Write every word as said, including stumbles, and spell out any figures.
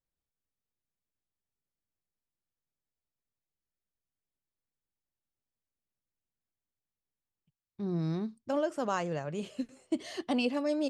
อืมต้องเลือกสบายอยู่แล้วดิอันนี้ถ้าไม่มี